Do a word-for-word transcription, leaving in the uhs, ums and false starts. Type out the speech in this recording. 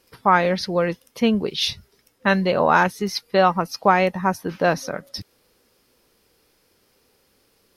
fires were extinguished, and the oasis felt as quiet as the desert.